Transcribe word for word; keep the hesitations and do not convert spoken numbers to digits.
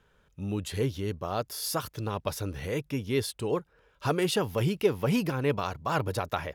مجھے یہ بات سخت ناپسند ہے کہ یہ اسٹور ہمیشہ وہی کے وہی گانے بار بار بجاتا ہے۔